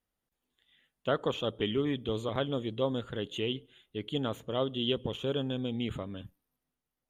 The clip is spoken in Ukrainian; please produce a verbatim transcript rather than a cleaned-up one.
Також апелюють до загальновідомих речей, які насправді є поширеними міфами.